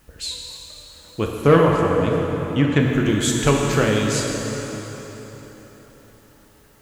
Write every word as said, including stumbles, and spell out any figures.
With thermoforming, you can produce tote trays,